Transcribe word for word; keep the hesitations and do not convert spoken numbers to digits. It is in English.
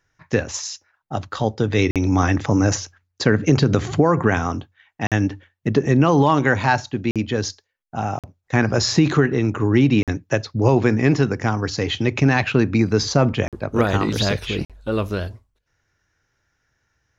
practice of cultivating mindfulness sort of into the foreground. And it, it no longer has to be just uh, kind of a secret ingredient that's woven into the conversation. It can actually be the subject of the right, conversation. Right, exactly. I love that.